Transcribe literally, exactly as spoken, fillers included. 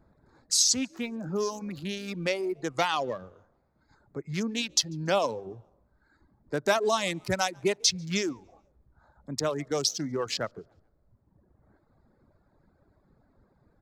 seeking whom he may devour. But you need to know that that lion cannot get to you until he goes through your shepherd.